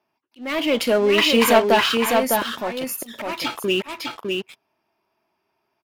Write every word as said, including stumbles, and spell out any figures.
Imaginatively, she's of the she's of the highest importance. Practically, practically.